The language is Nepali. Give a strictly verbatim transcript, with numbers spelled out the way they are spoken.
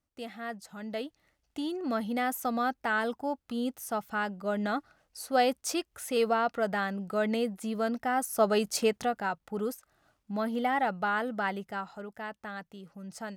त्यहाँ झन्डै तिन महिनासम्म तालको पिँध सफा गर्न स्वैच्छिक सेवा प्रदान गर्ने जीवनका सबै क्षेत्रका पुरुष, महिला र बालबालिकाहरूका ताँती हुन्छन्।